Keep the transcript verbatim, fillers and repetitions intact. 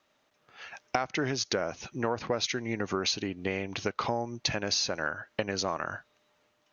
After his death, Northwestern University named the Combe Tennis Center in his honor.